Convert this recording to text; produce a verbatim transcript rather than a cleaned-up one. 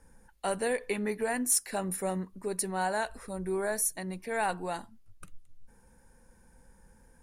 Other immigrants come from Guatemala, Honduras, and Nicaragua.